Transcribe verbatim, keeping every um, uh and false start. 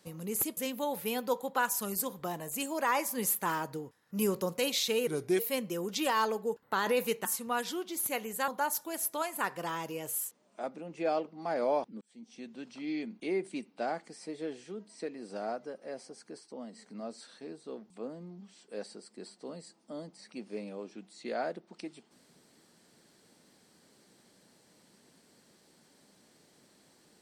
em municípios envolvendo ocupações urbanas e rurais no estado. Newton Teixeira defendeu o diálogo para evitar uma judicialização das questões agrárias. Abre um diálogo maior no sentido de evitar que seja judicializada essas questões, que nós resolvamos essas questões antes que venha ao judiciário, porque de